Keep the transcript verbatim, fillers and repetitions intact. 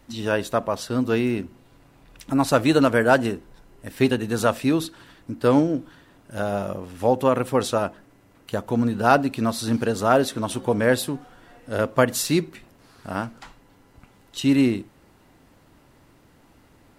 já está passando aí. A nossa vida, na verdade, é feita de desafios. Então, uh, volto a reforçar que a comunidade, que nossos empresários, que o nosso comércio uh, participe, tá? Tire